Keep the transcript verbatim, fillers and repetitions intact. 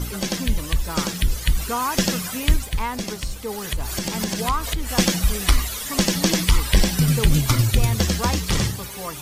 in the kingdom of God. God forgives and restores us and washes us clean completely so we can stand righteous before Him.